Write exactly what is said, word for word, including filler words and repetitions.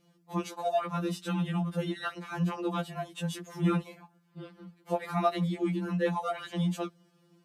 건축허가를 받은 시점은 이로부터 일 년 반 정도가 지난 이천십구 년이에요. 법이 강화된 이후이긴 한데 허가를 준 이천